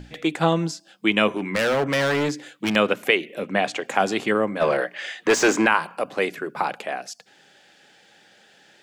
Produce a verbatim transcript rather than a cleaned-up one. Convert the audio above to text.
becomes. We know who Meryl marries. We know the fate of Master Kazuhiro Miller. This is not a playthrough podcast.